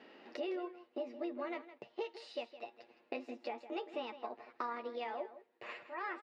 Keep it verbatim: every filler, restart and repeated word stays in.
do is we want to pitch shift it. This is just an example. Audio, process.